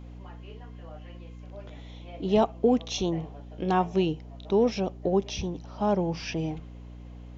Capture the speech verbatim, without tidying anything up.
я очень на вы тоже очень хорошие